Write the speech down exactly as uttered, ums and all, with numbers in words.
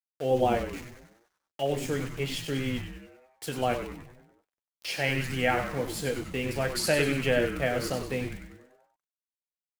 or like altering history to like change the outcome of certain things, like saving J F K or something.